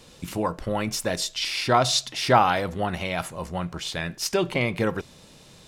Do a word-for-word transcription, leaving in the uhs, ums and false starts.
Four points. That's just shy of one half of one percent. Still can't get over